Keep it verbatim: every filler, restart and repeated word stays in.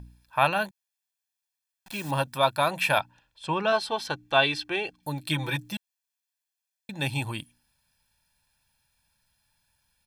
हालांकि महत्वाकांक्षा सोलह सौ सत्ताईस में उनकी मृत्यु नहीं हुई।